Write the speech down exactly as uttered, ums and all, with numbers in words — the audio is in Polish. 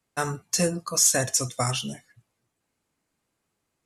Znam tylko serc odważnych.